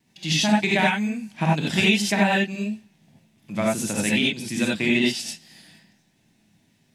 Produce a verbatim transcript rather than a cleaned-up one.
die Stadt gegangen, hat eine Predigt gehalten. Und was ist das Ergebnis dieser Predigt?